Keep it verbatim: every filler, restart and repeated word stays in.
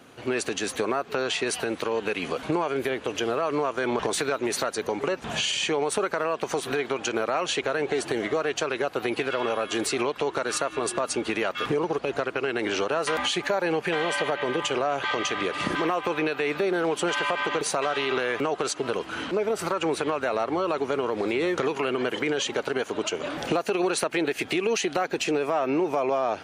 Nu este gestionată și este într-o derivă. Nu avem director general, nu avem Consiliu de Administrație complet și o măsură care a luat-o fostul director general și care încă este în vigoare e cea legată de închiderea unor agenții loto care se află în spații închiriate. E un lucru pe care pe noi ne îngrijorează și care, în opinia noastră, va conduce la concedieri. În altă ordine de idei, ne mulțumește faptul că salariile n-au crescut deloc. Noi vrem să tragem un semnal de alarmă la Guvernul României că lucrurile nu merg bine și că trebuie făcut ceva. La Târgu Mureș se aprinde fitilul și dacă cineva nu va lua